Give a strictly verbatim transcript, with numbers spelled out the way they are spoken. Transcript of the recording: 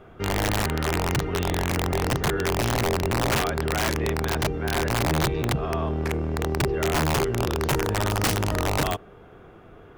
twenty years of research. Uh, I derived it mathematically. Um, there are formulas for this. Uh,